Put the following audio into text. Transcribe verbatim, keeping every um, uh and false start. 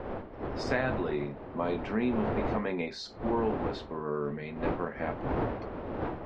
Sadly, my dream of becoming a squirrel whisperer may never happen.